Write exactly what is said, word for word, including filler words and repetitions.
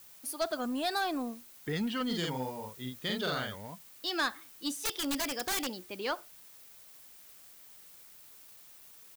姿が見えないの。便所にでも行ってんじゃないの？今、一色緑がトイレに行ってるよ。